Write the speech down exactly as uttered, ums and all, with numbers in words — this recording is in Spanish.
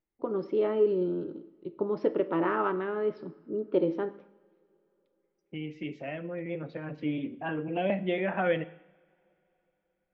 conocía el, el cómo se preparaba, nada de eso. Interesante. Y sí, sabe muy bien, o sea, si alguna vez llegas a Venezuela,